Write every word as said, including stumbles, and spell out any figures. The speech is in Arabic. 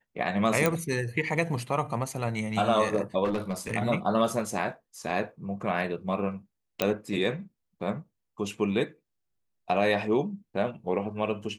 يعني ايوه، مثلا، بس في حاجات مشتركه مثلا انا يعني. اقول لك اقول لك مثلا، انا فاهمني. انا مثلا ساعات ساعات ممكن عادي اتمرن ثلاث ايام، فاهم، بوش بول ليج، اريح يوم، فاهم، واروح اتمرن بوش